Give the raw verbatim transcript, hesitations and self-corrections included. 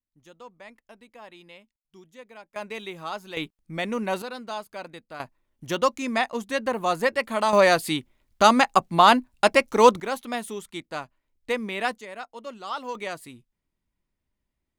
ਜਦੋਂ ਬੈਂਕ ਅਧਿਕਾਰੀ ਨੇ ਦੂਜੇ ਗ੍ਰਾਹਕਾਂ ਦੇ ਲਿਹਾਜ਼ ਲਈ ਮੈਨੂੰ ਨਜ਼ਰਅੰਦਾਜ਼ ਕਰ ਦਿੱਤਾ ਜਦੋਂ ਕਿ ਮੈਂ ਉਸ ਦੇ ਦਰਵਾਜ਼ੇ 'ਤੇ ਖੜ੍ਹਾ ਹੋਇਆ ਸੀ ਤਾਂ ਮੈਂ ਅਪਮਾਨ ਅਤੇ ਕ੍ਰੋਧਗ੍ਰਸਤ ਮਹਿਸੂਸ ਕੀਤਾ, ਤੇ ਮੇਰਾ ਚਿਹਰਾ ਉਦੋਂ ਲਾਲ ਹੋ ਗਿਆ ਸੀ।